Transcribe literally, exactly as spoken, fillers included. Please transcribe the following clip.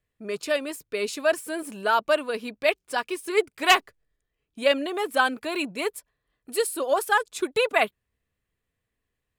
مےٚ چھ أمس پیشور سٕنٛز لاپروٲہی پیٹھ ژکھِ سۭتۍ گرٛکھ ییٚمۍ نہٕ مےٚ زانکٲری دژ ز سہ اوس از چھٹی پیٹھ۔